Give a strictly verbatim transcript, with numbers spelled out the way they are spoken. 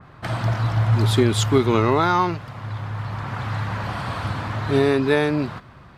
You see it squiggling around. And then